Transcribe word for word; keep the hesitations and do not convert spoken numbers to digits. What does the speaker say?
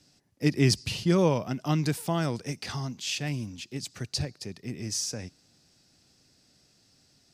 It is pure and undefiled. It can't change. It's protected. It is safe.